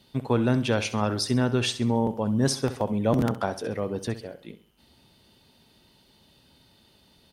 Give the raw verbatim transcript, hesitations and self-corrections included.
کلا جشن و عروسی نداشتیم و با نصف فامیلامون هم قطع رابطه کردیم.